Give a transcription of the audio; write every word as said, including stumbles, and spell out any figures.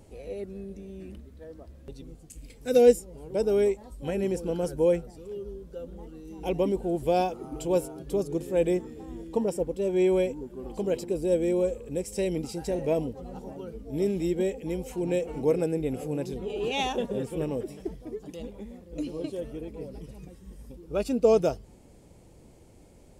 Andy. Otherwise, by the way, my name is Mama's Boy. Album ikuva towards towards Good Friday. Komra supportia wewe, komra tekezea wewe. Next time ndichincha album. Nindibe nimfune ngorana nindi nifuna tena. Yeah. Nifuna not. Vachin toda.